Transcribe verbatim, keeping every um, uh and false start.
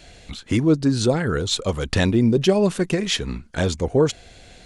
He was desirous of attending the jollification, as the horse